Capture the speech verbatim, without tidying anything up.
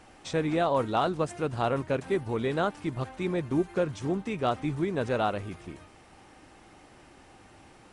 शरिया और लाल वस्त्र धारण करके भोलेनाथ की भक्ति में डूबकर झूमती गाती हुई नजर आ रही थी।